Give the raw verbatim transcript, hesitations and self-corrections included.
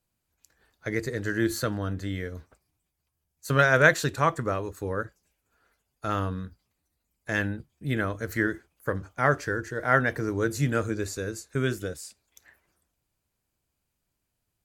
I get to introduce someone to you. Somebody I've actually talked about before. Um, and, you know, if you're from our church or our neck of the woods, you know who this is. Who is this?